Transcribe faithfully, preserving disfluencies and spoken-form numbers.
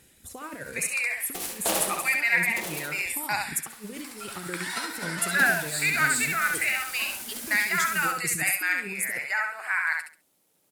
Plotters unwittingly under the influence of uh, she gonna, she gonna tell me. Now y'all know this ain't my ear. Y'all know how I